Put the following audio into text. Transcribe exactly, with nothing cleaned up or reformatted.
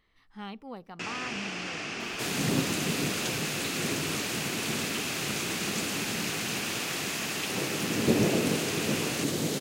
หายป่วยกลับบ้าน